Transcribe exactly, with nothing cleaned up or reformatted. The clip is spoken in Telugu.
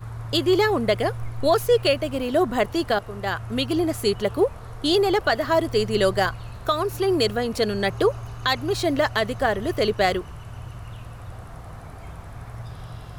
ఇదిలా ఉండగా, ఓసీ కేటగిరీలో భర్తీ కాకుండా మిగిలిన సీట్లకు ఈ నెల పదహారు తేదీలోగా కౌన్సెలింగ్ నిర్వహించనున్నట్టు అడ్మిషన్ల అధికారులు తెలిపారు.